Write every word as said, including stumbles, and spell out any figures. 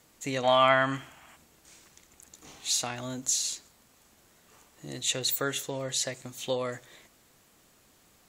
the alarm, silence. It shows first floor, second floor.